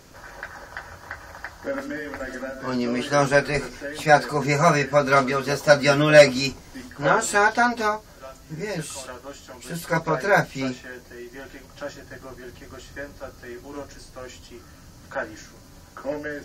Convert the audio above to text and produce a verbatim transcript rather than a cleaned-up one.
Oni myślą, że tych świadków Jehowy podrobią ze stadionu Legii. No, szatan to, wiesz, wszystko potrafi. W czasie, tej wielkiej, w czasie tego wielkiego święta, tej uroczystości w Kaliszu.